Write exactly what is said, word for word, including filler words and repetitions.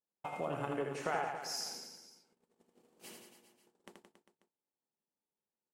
one hundred tracks.